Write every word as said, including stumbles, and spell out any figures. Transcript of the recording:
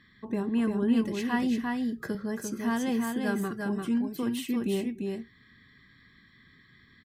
表面纹理的差异可和其他类似的马公菌做区别。